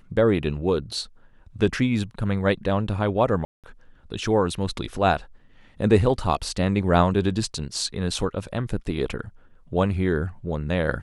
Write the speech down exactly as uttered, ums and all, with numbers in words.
buried in woods, the trees coming right down to high water mark, the shores mostly flat, and the hilltops standing round at a distance in a sort of amphitheatre, one here, one there,